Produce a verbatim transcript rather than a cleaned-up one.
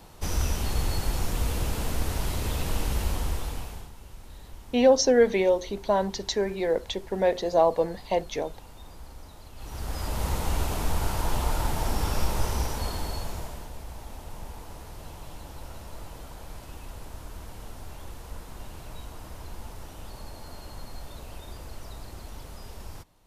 He also revealed he planned to tour Europe to promote his album Head Job.